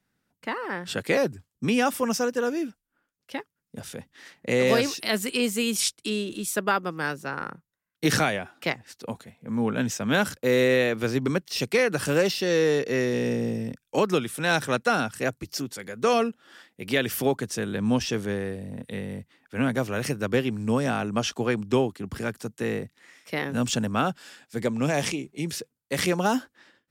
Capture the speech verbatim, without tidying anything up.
כן. שקד. מיפו נסע לתל אביב? כן. יפה. רואים, אז היא סבבה מאז ה... היא חיה. כן. אוקיי, מעולה, אני שמח. וזה באמת שקד, אחרי ש... עוד לא לפני ההחלטה, אחרי הפיצוץ הגדול, הגיע לפרוק אצל משה ו... ונוי, אגב, ללכת לדבר עם נויה על מה שקורה עם דור, כאילו בחירה קצת... כן. לא משנה מה. וגם נויה, איך היא, איך היא אמרה?